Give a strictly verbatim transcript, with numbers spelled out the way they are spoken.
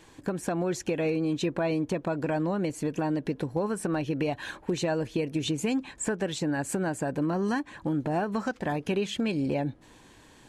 Комсомольский районен жепайын теп агрономе Светлана Петухова самахибе хужалық ердюжизен садыржына сынасады малла, унба вақытра керешмелле.